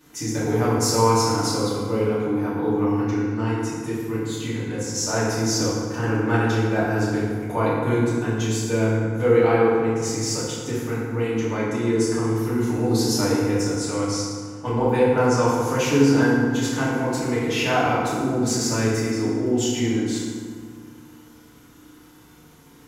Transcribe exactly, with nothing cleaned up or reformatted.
it is that we have at SOAS, and at SOAS we're very lucky, we have over one hundred ninety different student-led societies, so kind of managing that has been quite good, and just um, very eye-opening to see such a different range of ideas coming through from all the society heads at SOAS on what their plans are for freshers, and just kind of wanted to make a shout out to all the societies or all students